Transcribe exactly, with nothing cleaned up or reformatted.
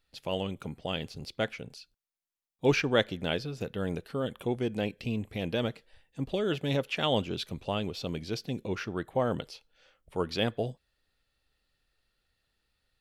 following compliance inspections. OSHA recognizes that during the current COVID nineteen pandemic, employers may have challenges complying with some existing OSHA requirements. For example,